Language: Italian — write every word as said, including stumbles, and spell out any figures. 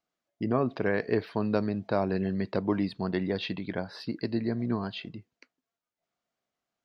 Inoltre è fondamentale nel metabolismo degli acidi grassi e degli amminoacidi.